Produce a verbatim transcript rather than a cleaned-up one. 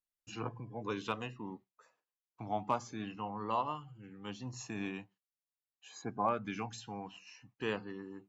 Je la comprendrai jamais, je comprends pas ces gens-là. J'imagine c'est, je sais pas, des gens qui sont super et